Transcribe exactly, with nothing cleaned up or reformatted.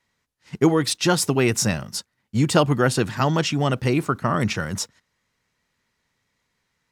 It works just the way it sounds. You tell Progressive how much you want to pay for car insurance,